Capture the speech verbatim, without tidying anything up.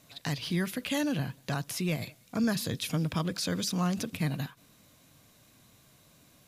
at hear for canada dot c a. A message from the Public Service Alliance of Canada.